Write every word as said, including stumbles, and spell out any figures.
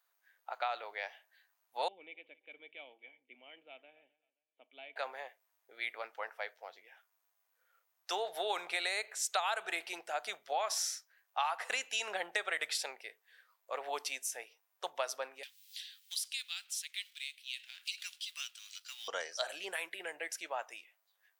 अकाल हो गया है। वो होने के चक्कर में क्या हो गया, डिमांड ज़्यादा है, सप्लाई कम है, वीट वन पॉइंट फाइव पहुंच गया। तो वो उनके लिए एक स्टार ब्रेकिंग था कि बॉस आखिरी तीन घंटे प्रेडिक्शन के, और वो चीज सही, तो बस बन गया। उसके बाद सेकंड ब्रेक ये था, ये कब की बात है, मतलब कब हो रहा है? अर्ली नाइनटीन हंड्रेड्स की बात ही है।